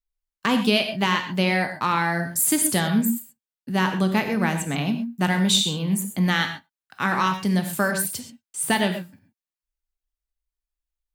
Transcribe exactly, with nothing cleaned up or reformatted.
I get that there are systems that look at your resume, that are machines, and that are often the first set of